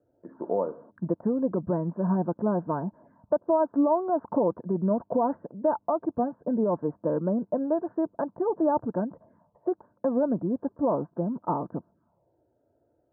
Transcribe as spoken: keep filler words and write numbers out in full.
is to oil. The two legal brands, however, clarify that for as long as court did not quash their occupants in the office, they remain in leadership until the applicant seeks a remedy that throws them out of